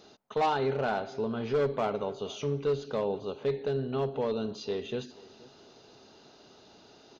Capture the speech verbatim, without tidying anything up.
Clar i ras, la major part dels assumptes que els afecten no poden ser gestionats